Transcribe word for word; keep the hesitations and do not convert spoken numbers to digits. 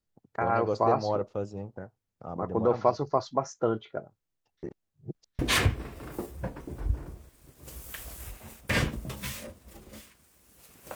Então o Cara, eu negócio demora faço. pra fazer, hein, cara. Ah, vai Mas quando eu demorar muito. faço, eu faço bastante, cara.